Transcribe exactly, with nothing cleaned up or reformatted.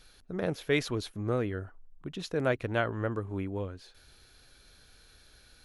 The man's face was familiar, but just then I could not remember who he was.